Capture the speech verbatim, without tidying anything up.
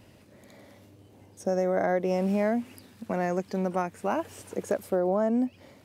So they were already in here when I looked in the box last, except for one